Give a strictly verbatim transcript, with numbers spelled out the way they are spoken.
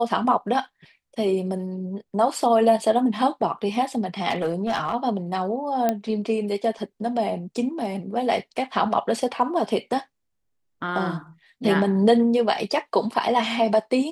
thảo mộc đó, thì mình nấu sôi lên, sau đó mình hớt bọt đi hết, xong mình hạ lửa nhỏ và mình nấu, ơ, rim rim để cho thịt nó mềm, chín mềm với lại các thảo mộc nó sẽ thấm vào thịt á. Ờ, À, thì dạ. mình ninh như vậy chắc cũng phải là hai ba tiếng.